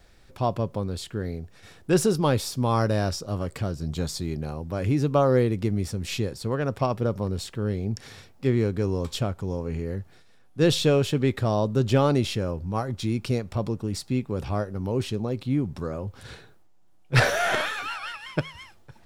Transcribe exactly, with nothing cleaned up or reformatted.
pop up on the screen. This is my smart ass of a cousin, just so you know, but he's about ready to give me some shit. So we're going to pop it up on the screen, give you a good little chuckle over here. This show should be called The Johnny Show. Mark G can't publicly speak with heart and emotion like you, bro.